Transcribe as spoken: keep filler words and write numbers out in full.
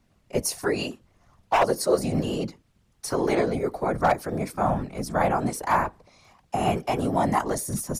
It's free. All the tools you need to literally record right from your phone is right on this app. And anyone that listens to